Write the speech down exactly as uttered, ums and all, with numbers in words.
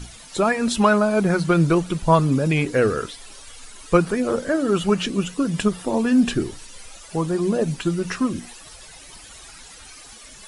Science, my lad, has been built upon many errors, but they are errors which it was good to fall into, for they led to the truth.